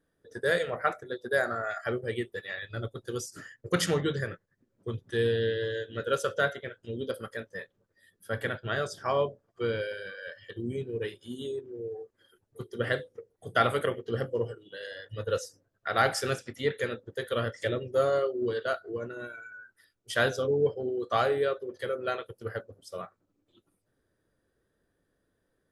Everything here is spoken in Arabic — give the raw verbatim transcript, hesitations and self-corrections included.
ابتدائي، مرحله الابتدائي انا حاببها جدا، يعني ان انا كنت بس ما كنتش موجود هنا. كنت آه، المدرسه بتاعتي كانت موجوده في مكان تاني، فكانت معايا اصحاب آه، حلوين ورايقين، وكنت بحب كنت على فكره كنت بحب اروح المدرسه، على عكس ناس كتير كانت بتكره الكلام ده، ولا وانا مش عايز اروح وتعيط والكلام. لا، انا كنت بحبه بصراحه.